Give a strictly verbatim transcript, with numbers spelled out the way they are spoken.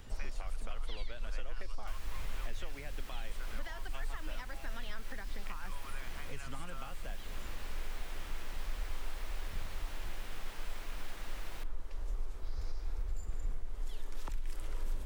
We talked about it for a little bit, and I said, okay, fine. And so we had to buy... But that was the first time we ever spent money on production costs. It's not about that.